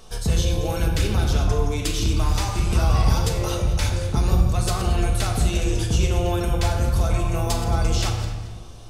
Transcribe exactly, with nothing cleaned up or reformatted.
Said she wanna be my job, but really she my hobby, y'all. Uh, I'm a Vazan on the top tier. She don't wanna ride the car, you know I'm riding shop.